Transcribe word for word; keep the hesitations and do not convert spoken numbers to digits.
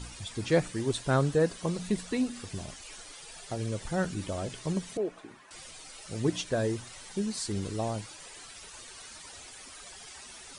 Mister Jeffrey was found dead on the fifteenth of March, having apparently died on the fourteenth, on which day he was seen alive.